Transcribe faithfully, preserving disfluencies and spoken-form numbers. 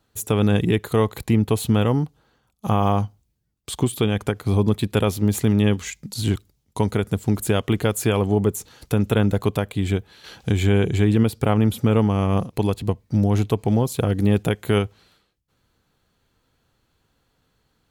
stavené je krok týmto smerom a skús to nejak tak zhodnotiť teraz, myslím, nie už, že konkrétne funkcie aplikácie, ale vôbec ten trend ako taký, že, že, že ideme správnym smerom a podľa teba môže to pomôcť a ak nie, tak